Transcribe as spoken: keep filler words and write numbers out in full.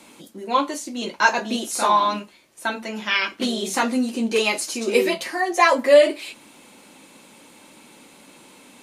We want this to be an upbeat, upbeat song, song, something happy, something you can dance to. to. If it turns out good,